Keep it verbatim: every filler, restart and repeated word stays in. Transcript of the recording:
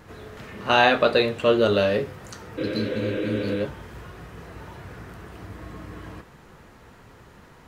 हा ॲप आता इन्स्टॉल झाला आहे.